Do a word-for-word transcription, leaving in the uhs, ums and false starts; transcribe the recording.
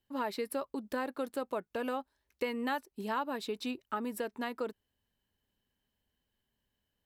भाशेचो उद्धार करचो पडटलो तेन्नाच ह्या भाशेची आमी जतनाय कर